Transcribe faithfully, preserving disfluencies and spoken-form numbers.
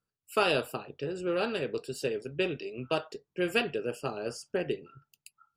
Firefighters were unable to save the building but prevented the fire spreading.